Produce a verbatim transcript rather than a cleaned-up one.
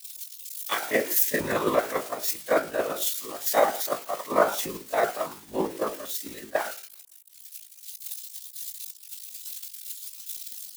Aquests tenen la capacitat de desplaçar-se per la ciutat amb molta facilitat.